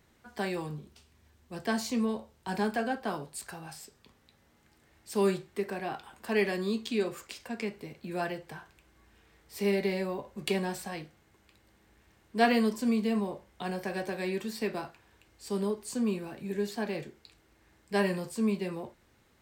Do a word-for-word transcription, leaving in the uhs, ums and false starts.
ったように私もあなた方を使わす。そう言ってから彼らに息を吹きかけて言われた。聖霊を受けなさい。誰の罪でもあなた方が許せばその罪は許される。誰の罪でも